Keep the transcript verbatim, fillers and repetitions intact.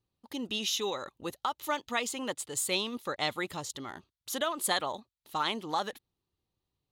you can be sure with upfront pricing that's the same for every customer. So don't settle. Find love at